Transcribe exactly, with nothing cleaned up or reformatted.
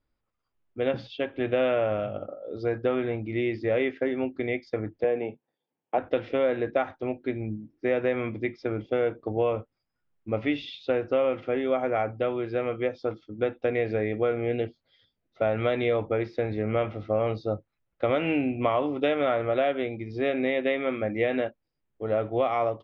بنفس الشكل ده، زي الدوري الإنجليزي أي فريق ممكن يكسب التاني. حتى الفرق اللي تحت ممكن تلاقيها دايما بتكسب الفرق الكبار. مفيش سيطرة لفريق واحد على الدوري زي ما بيحصل في بلاد تانية زي بايرن ميونخ في ألمانيا وباريس سان جيرمان في فرنسا. كمان معروف دايما على الملاعب الإنجليزية إن هي دايما مليانة، والأجواء على